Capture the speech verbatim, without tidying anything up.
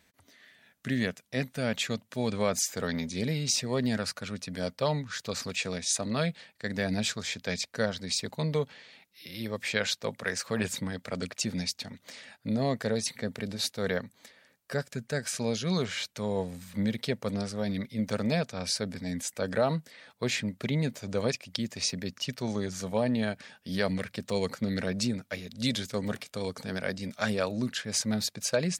Привет, это отчет по двадцать второй неделе, и сегодня я расскажу тебе о том, что случилось со мной, когда я начал считать каждую секунду и вообще, что происходит с моей продуктивностью. Но коротенькая предыстория. Как-то так сложилось, что в мирке под названием интернет, а особенно Инстаграм, очень принято давать какие-то себе титулы, звания. Я маркетолог номер один, а я диджитал-маркетолог номер один, а я лучший эс эм эм-специалист.